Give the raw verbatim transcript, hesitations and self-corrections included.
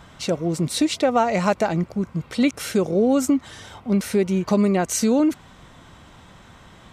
Rosenzüchter war. Er hatte einen guten Blick für Rosen und für die Kombination.